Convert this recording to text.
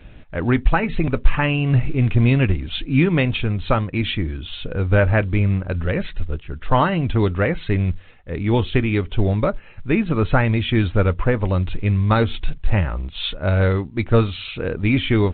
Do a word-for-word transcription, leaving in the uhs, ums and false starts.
Uh, replacing the pain in communities. You mentioned some issues uh, that had been addressed, that you're trying to address in uh, your city of Toowoomba. These are the same issues that are prevalent in most towns, uh, because uh, the issue of